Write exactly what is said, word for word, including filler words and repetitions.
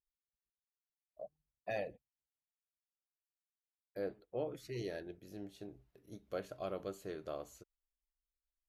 Evet. Evet, o şey yani bizim için ilk başta araba sevdası.